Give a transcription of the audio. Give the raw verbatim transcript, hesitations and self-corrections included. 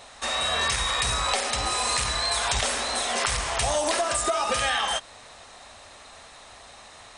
Oh, we're not stopping now.